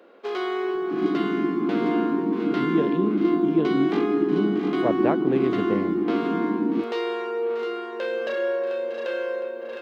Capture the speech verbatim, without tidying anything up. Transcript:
Hieryn, hierút, yn foar dakleaze bern.